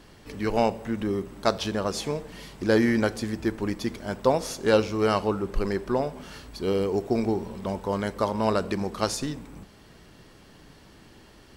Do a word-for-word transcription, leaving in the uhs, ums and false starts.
Durant plus de quatre générations, il a eu une activité politique intense et a joué un rôle de premier plan euh, au Congo, donc en incarnant la démocratie.